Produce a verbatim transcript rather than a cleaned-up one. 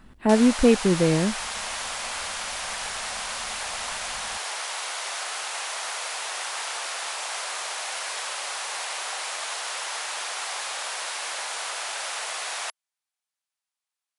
Have you paper there?